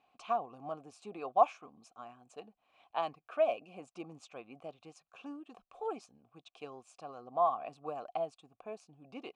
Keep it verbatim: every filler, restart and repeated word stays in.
towel in one of the studio washrooms, I answered, and Craig has demonstrated that it is a clue to the poison which kills Stella Lamar as well as to the person who did it.